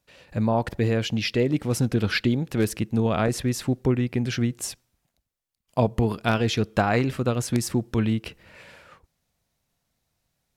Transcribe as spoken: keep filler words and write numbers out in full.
eine marktbeherrschende Stellung, was natürlich stimmt, weil es gibt nur eine Swiss Football League in der Schweiz. Aber er ist ja Teil von dieser Swiss Football League.